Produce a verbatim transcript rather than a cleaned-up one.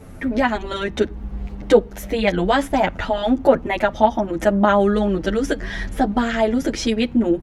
ทุกอย่างเลยจุดจุกเสียดหรือว่าแสบท้องกดในกระเพาะของหนูจะเบาลงหนูจะรู้สึกสบายรู้สึกชีวิตหนู